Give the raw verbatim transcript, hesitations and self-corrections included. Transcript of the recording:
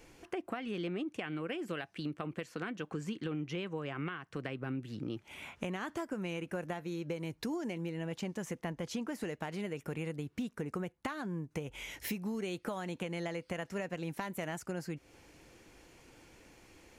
E quali elementi hanno reso la Pimpa un personaggio così longevo e amato dai bambini? È nata, come ricordavi bene tu, nel millenovecentosettantacinque sulle pagine del Corriere dei Piccoli. Come tante figure iconiche nella letteratura per l'infanzia nascono sui